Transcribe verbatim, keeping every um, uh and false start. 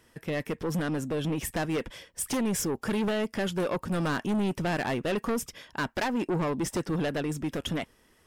Také, aké poznáme z bežných stavieb. Steny sú krivé, každé okno má iný tvar aj veľkosť a pravý uhol by ste tu hľadali zbytočne.